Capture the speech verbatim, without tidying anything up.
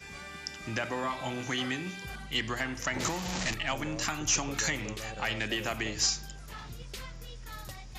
Deborah Ong Hui Min, Abraham Frankel, and Alvin Tan Cheong Kheng are in the database.